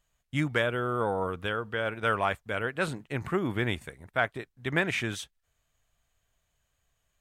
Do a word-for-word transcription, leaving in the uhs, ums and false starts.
you better or their better, their life better. It doesn't improve anything. In fact, it diminishes